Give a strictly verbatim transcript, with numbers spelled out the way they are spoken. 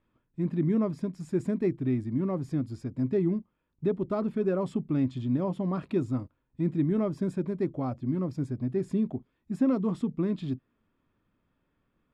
Entre mil novecentos e sessenta e três e mil novecentos e setenta e um, deputado federal suplente de Nelson Marquesan entre mil novecentos e setenta e quatro e mil novecentos e setenta e cinco e senador suplente de